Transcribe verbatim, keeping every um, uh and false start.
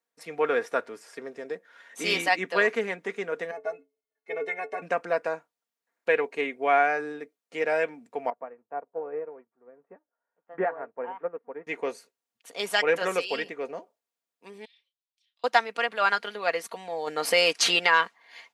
símbolo de estatus, ¿sí me entiende? Sí, Y, y puede exacto. que gente que no tenga tan, que no tenga tanta plata, pero que igual quiera dem- como aparentar poder o influencia, Esa es la viajan. Por vuelta. ejemplo, los políticos, por Exacto, ejemplo, los sí. políticos, ¿no? Ujú. O también, por ejemplo, van a otros lugares como, no sé, China,